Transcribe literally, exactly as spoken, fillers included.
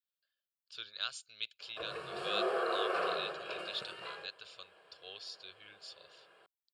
Zu den ersten Mitgliedern gehörten auch die ältere Dichterin Annette von Droste-Hülshoff.